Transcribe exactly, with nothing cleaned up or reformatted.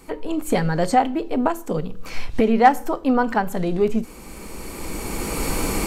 insieme ad Acerbi e Bastoni. Per il resto, in mancanza dei due titoli